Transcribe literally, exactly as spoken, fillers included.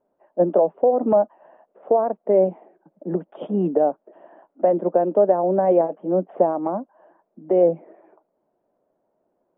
într-o formă foarte lucidă, pentru că întotdeauna i-a ținut seama de